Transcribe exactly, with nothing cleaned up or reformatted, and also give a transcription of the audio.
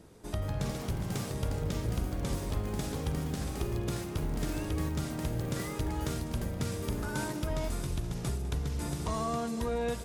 Onward,